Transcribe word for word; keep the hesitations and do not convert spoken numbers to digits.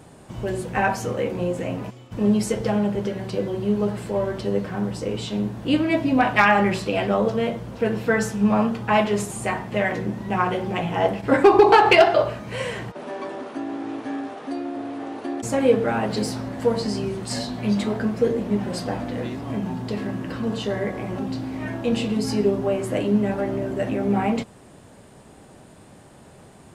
was absolutely amazing. When you sit down at the dinner table, you look forward to the conversation. Even if you might not understand all of it, for the first month, I just sat there and nodded my head for a while. Study abroad just forces you into a completely new perspective and different culture and introduce you to ways that you never knew that your mind